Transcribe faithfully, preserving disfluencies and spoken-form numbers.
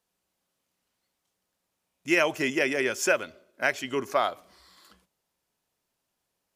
Yeah, okay, yeah, yeah, yeah, seven. Actually, go to five.